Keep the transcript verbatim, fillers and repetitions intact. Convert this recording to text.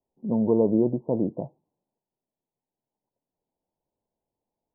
lungo la via di salita.